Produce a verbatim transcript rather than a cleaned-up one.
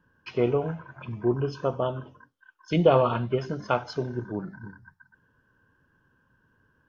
Stellung im Bundesverband, sind aber an dessen Satzung gebunden.